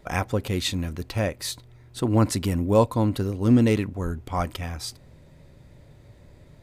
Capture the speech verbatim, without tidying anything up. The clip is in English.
application of the text. So once again, welcome to the Illuminated Word podcast.